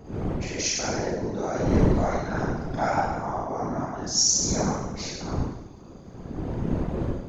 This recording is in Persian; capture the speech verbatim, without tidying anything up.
کشور بودایی تایلند قرنها با نام سیام آشنا.